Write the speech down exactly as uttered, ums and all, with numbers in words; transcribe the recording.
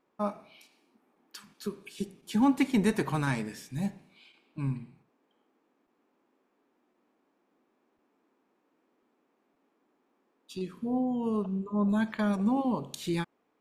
あとと基本的に出てこないですね。うん。地方の中の気